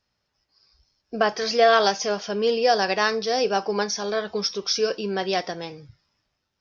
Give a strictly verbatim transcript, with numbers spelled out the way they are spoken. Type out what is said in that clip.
Va traslladar la seva família a la granja i va començar la reconstrucció immediatament.